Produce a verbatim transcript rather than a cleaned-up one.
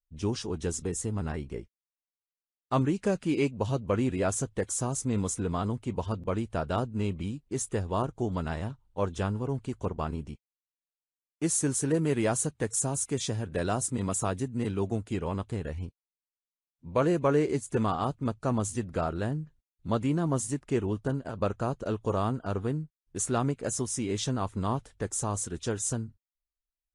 जोश और जज्बे से मनाई गई। अमरीका की एक बहुत बड़ी रियासत टेक्सास में मुसलमानों की बहुत बड़ी तादाद ने भी इस त्यौहार को मनाया और जानवरों की कुर्बानी दी। इस सिलसिले में रियासत टेक्सास के शहर डैलास में मसाजिद ने लोगों की रौनकें रहीं। बड़े बड़े इज्तिमाआत मक्का मस्जिद गारलैंड, मदीना मस्जिद के रूल्टन बरकात अल Quran Arvin, Islamic association of north Texas Richardson,